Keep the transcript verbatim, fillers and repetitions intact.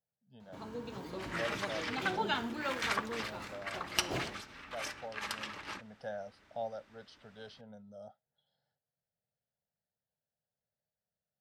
you know. 한국인 없어. 그냥 한국에 안 보려고 가는 거니까. That was part of being in the cast. All that rich tradition and the